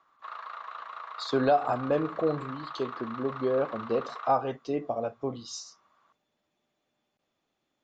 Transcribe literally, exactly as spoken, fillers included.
Cela a même conduit quelques blogueurs d'être arrêtés par la police.